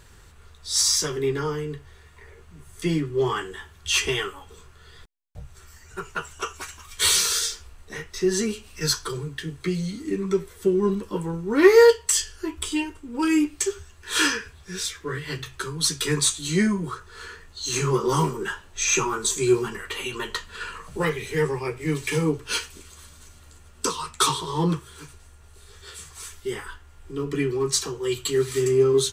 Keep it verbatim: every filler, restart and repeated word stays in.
seventy-nine V one channel. That tizzy is going to be in the form of a rant. I can't wait. This rant goes against you. You alone. Sean's View Entertainment. Right here on YouTube dot com. Yeah, nobody wants to like your videos.